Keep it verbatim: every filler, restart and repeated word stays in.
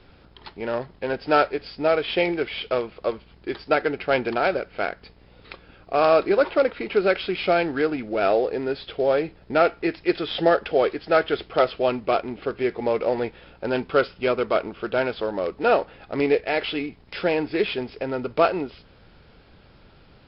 You know, and it's not it's not ashamed of of, of it's not going to try and deny that fact. Uh, the electronic features actually shine really well in this toy. Not it's it's a smart toy. It's not just press one button for vehicle mode only and then press the other button for dinosaur mode. No, I mean it actually transitions, and then the buttons